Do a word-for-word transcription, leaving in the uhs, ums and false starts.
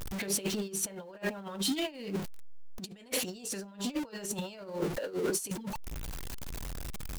Porque eu sei que cenoura tem um monte de, de benefícios, um monte de coisa assim. Eu, eu, eu sigo